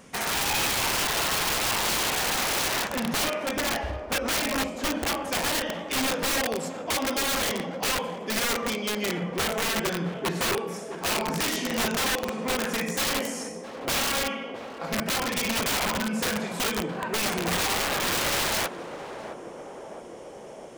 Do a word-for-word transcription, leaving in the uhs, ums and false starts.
And don't forget that Labour's two points ahead in the polls on the morning of the European Union referendum results. Our position in the polls has plummeted since. Why? I can probably give you about one hundred seventy-two reasons why.